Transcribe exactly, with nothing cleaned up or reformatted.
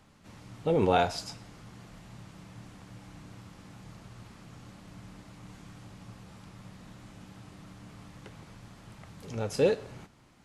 Lemon Blast. And that's it.